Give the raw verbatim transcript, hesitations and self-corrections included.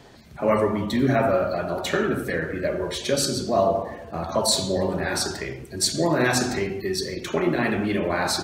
However, we do have a, an alternative therapy that works just as well uh, called smorelin acetate. And smorelin acetate is a twenty-nine amino acid